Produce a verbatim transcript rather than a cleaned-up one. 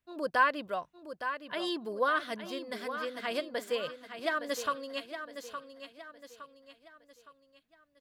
ꯅꯪꯕꯨ ꯇꯥꯔꯤꯕ꯭ꯔꯣ? ꯑꯩꯕꯨ ꯋꯥ ꯍꯟꯖꯤꯟ ꯍꯟꯖꯤꯟ ꯍꯥꯏꯍꯟꯕꯁꯦ ꯌꯥꯝꯅ ꯁꯥꯎꯅꯤꯡꯉꯦ꯫